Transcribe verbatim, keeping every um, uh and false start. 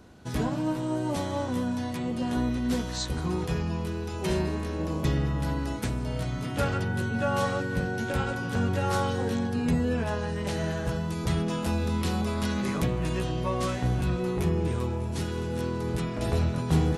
Fly down Mexico. Dun, dun, dun, dun, dun, here I am, the only little boy in New York.